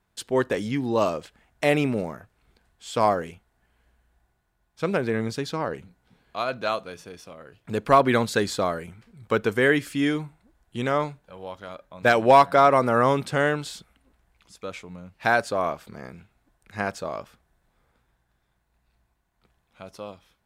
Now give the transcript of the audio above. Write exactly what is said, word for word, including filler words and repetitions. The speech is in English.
sport that you love anymore. Sorry. Sometimes they don't even say sorry. I doubt they say sorry. They probably don't say sorry. But the very few, you know, that walk out on, that walk out on their own terms. Special, man. Hats off, man. Hats off. Hats off.